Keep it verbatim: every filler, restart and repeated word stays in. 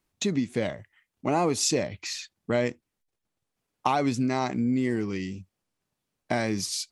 to be fair, when I was six, right, I was not nearly as